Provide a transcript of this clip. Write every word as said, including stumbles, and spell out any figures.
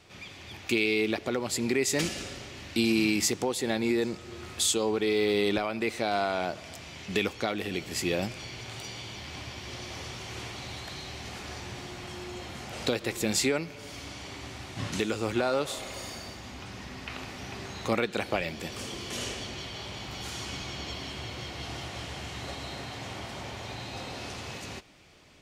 que las palomas ingresen y se posen, aniden sobre la bandeja de los cables de electricidad. Toda esta extensión de los dos lados con red transparente.